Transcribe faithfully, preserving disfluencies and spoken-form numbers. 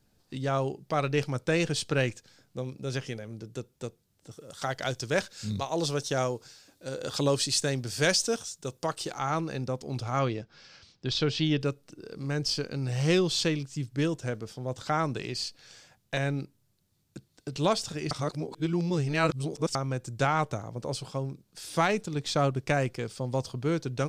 jouw paradigma tegenspreekt, dan, dan zeg je nee, dat, dat, dat, dat ga ik uit de weg. Mm. Maar alles wat jouw uh, geloofssysteem bevestigt, dat pak je aan en dat onthoud je. Dus zo zie je dat mensen een heel selectief beeld hebben van wat gaande is. En het, het lastige is met de data. Want als we gewoon feitelijk zouden kijken van wat gebeurt er, dan